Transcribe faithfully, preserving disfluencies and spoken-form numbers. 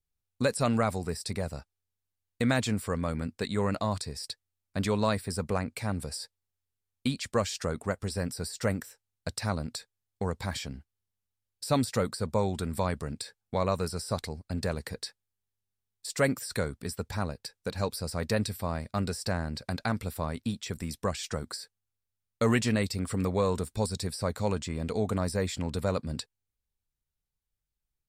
Let's unravel this together. Imagine for a moment that you're an artist and your life is a blank canvas. Each brushstroke represents a strength, a talent, or a passion. Some strokes are bold and vibrant, while others are subtle and delicate. Strength scope is the palette that helps us identify, understand, and amplify each of these brushstrokes. Originating from the world of positive psychology and organizational development,